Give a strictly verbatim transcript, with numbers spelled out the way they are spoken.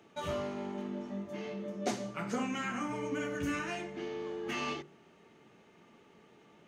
I come right home every night.